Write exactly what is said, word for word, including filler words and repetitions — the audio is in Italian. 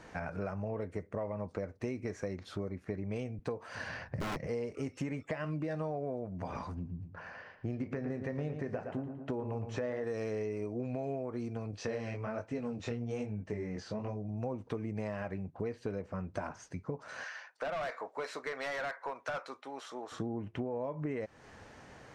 eh, l'amore che provano per te, che sei il suo riferimento, eh, e, e ti ricambiano boh, indipendentemente da tutto, non c'è umori, non c'è malattie, non c'è niente, sono molto lineari in questo ed è fantastico. Però ecco, questo che mi hai raccontato tu su, sul tuo hobby è